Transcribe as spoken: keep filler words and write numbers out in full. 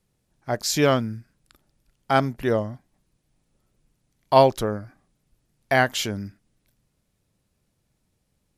acción, amplio, alter, action.